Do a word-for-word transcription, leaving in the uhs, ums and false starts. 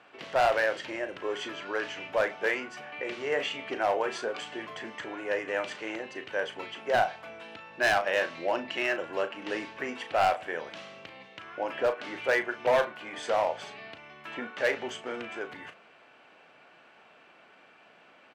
five ounce can of Bush's original baked beans. And yes, you can always substitute two twenty-eight ounce cans if that's what you got. Now add one can of Lucky Leaf peach pie filling, one cup of your favorite barbecue sauce, two tablespoons of your